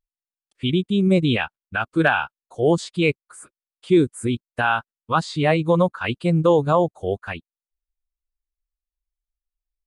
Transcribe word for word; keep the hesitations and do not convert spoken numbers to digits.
フィリピンメディア、ラプラー、公式 X、旧 Twitter は試合後の会見動画を公開。